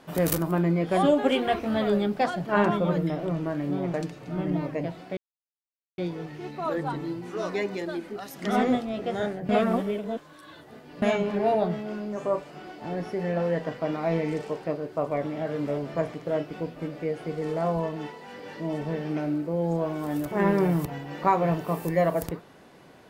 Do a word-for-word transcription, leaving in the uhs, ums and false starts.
Saya pernah menanyakan. Sobrina ko nalinyam ka sa. Ah, sobrina. Oh, menanyakan. Menanyakan. Sila ya tapana ay lipok sa paparni aron daw pasti kranti ko timpe sila ang Fernando ang ano. Kabram ka kulyara kasi